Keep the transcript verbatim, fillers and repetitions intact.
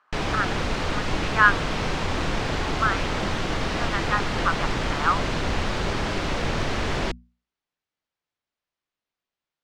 อ่ะมันหรือยังไม่เรื่องนั้นการเป็นข่าวใหญ่แล้ว